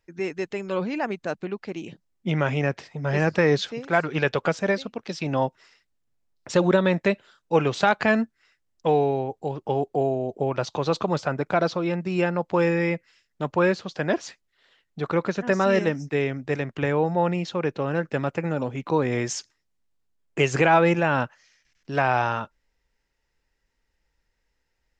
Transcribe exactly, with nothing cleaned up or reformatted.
de, de tecnología y la mitad peluquería. Imagínate, Es, imagínate eso. sí, Claro, y le toca hacer eso sí, porque si no, seguramente o lo sacan o, o, o, o- o las cosas como están de caras hoy en día no puede, no puede sostenerse. Yo creo que ese tema así del, em- es. de- del empleo, Moni, sobre todo en el tema tecnológico, es, es grave la, la,